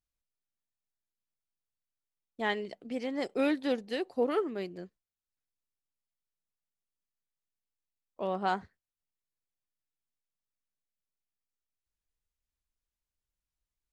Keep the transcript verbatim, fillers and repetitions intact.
Yani birini öldürdü, korur muydun? Oha.